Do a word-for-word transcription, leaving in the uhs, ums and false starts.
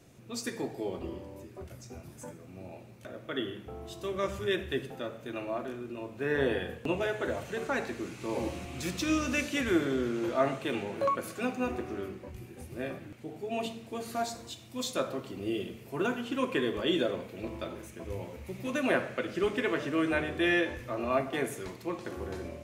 そしてここにっていう形なんですけども、やっぱり人が増えてきたっていうのもあるので、物がやっぱり溢れ返ってくると受注できる案件もやっぱり少なくなってくるんですね。ここも引っ越さし引っ越した時にこれだけ広ければいいだろうと思ったんですけど、ここでもやっぱり広ければ広いなりであの案件数を取ってこれるの